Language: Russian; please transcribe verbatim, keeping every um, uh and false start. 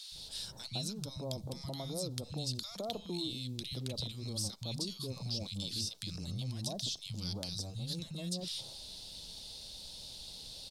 Они помогают заполнить карту, и при определенных событиях можно их себе нанимать, а точнее вы обязаны их нанять.